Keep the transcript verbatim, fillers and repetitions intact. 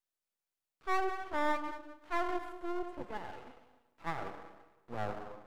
Hi, Tom. How was school today? Hi. Well,